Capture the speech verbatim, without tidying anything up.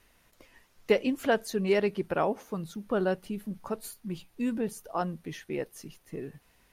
Der inflationäre Gebrauch von Superlativen kotzt mich übelst an, beschwert sich Till.